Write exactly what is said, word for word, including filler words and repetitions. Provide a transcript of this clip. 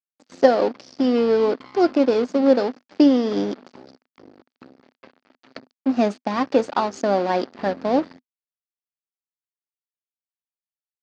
So cute. Look at his little feet. And his back is also a light purple.